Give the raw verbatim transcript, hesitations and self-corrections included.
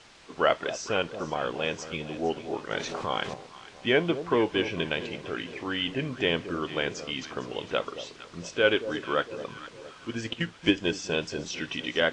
of rapid ascent for Meyer Lansky in the world of organized crime. The end of Prohibition in nineteen thirty-three didn't dampen Lansky's criminal endeavors. Instead, it redirected them. With his acute business sense and strategic